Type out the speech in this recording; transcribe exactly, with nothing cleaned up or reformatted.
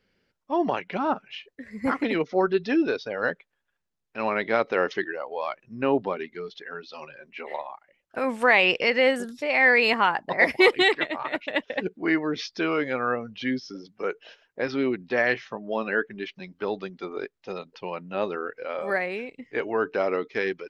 Oh my gosh, how can you afford to do this, Eric? And when I got there, I figured out why. Nobody goes to Arizona in July. Oh, right. It is very hot there. Oh my gosh. We were stewing in our own juices, but as we would dash from one air conditioning building to the to, to another, uh, Right. it worked out okay. But